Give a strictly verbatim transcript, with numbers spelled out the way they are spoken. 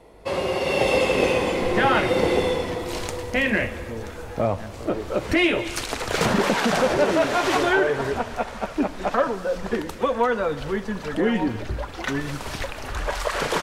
Johnny. Henry. Oh. Peel. I hurdled that dude. What were those? Weegens or Weegens? Weegens.